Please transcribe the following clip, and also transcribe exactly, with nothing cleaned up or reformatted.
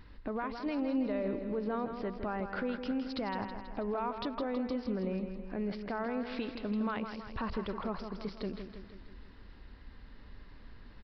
A rattling window was answered by a creaking stair, a rafter groaned dismally, and the scurrying feet of mice pattered across the distance.